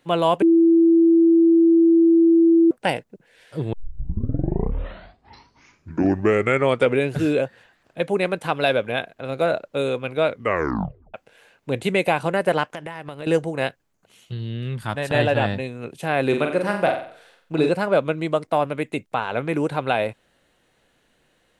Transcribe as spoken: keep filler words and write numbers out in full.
มาล้อเป็นแตกโดนแบนแน่นอนแต่ประเด็นคือไอ้พวกนี้มันทำอะไรแบบเนี้ยมันก็เออมันก็เหมือนที่อเมริกาเขาน่าจะรับกันได้มั้งไอ้เรื่องพวกนี้อืมครับในในระใช่ใช่ดับหนึ่งใช่หรือมันกระทั่งแบบหรือกระทั่งแบบมันมีบางตอนมันไปติดป่าแล้วไม่รู้ทำอะไร